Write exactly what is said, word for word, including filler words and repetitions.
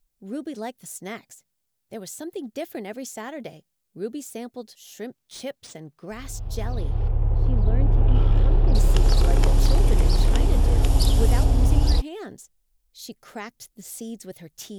Ruby liked the snacks. There was something different every Saturday. Ruby sampled shrimp chips and grass jelly. She learned to eat pumpkin seeds like the children in China do, without using her hands. She cracked the seeds with her teeth.